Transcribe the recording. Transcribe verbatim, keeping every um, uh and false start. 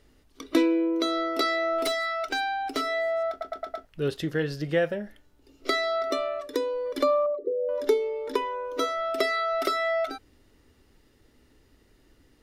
Those two phrases together.